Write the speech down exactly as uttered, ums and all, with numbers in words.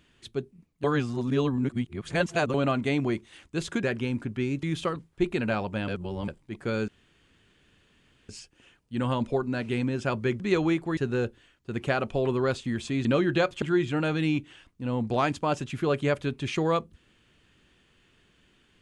But there is a little hence that win on game week. This could that game could be. Do you start peeking at Alabama because you know how important that game is? How big it'd be a week where to the to the catapult of the rest of your season. You know your depth injuries. You don't have any you know blind spots that you feel like you have to, to shore up.